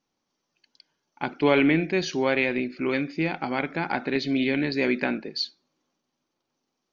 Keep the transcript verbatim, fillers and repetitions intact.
Actualmente su área de influencia abarca a tres millones de habitantes.